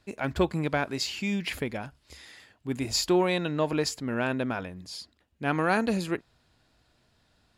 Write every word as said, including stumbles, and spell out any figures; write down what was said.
I'm talking about this huge figure with the historian and novelist Miranda Malins. Now, Miranda has written